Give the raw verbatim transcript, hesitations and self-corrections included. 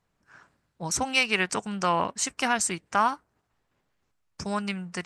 뭐, 속 얘기를 조금 더 쉽게 할 수 있다? 부모님들이